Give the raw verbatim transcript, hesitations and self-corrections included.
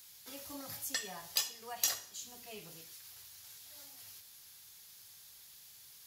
لكم الاختيار، كل واحد شنو كيبغي.